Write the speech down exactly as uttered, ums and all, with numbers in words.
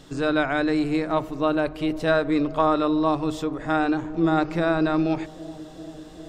أنزل عليه أفضل كتاب. قال الله سبحانه: ما كان محمد